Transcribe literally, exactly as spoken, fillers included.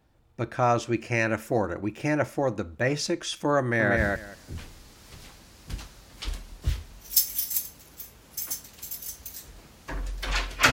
because we can't afford it. We can't afford the basics for America. America.